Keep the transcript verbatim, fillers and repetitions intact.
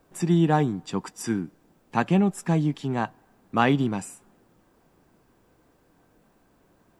ツリーライン直通竹の塚行きが参ります。